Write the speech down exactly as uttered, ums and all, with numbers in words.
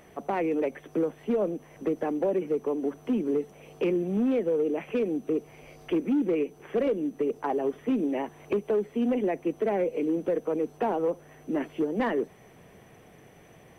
apaguen la explosión de tambores de combustibles, el miedo de la gente que vive frente a la usina. Esta usina es la que trae el interconectado nacional.